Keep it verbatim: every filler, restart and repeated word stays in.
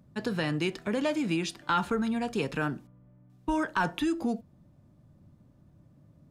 të vendit relativisht afër me njëra tjetrën. Por aty ku